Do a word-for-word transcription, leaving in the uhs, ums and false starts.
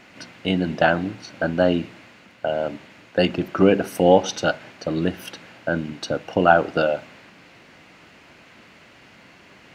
in and downs, and they um, they give greater force to, to lift and to pull out the